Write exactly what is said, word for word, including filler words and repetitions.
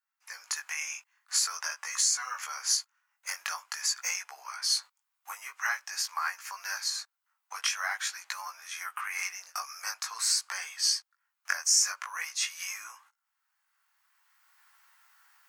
them to be so that they serve us and don't disable us. When you practice mindfulness, what you're actually doing is you're creating a mental space that separates you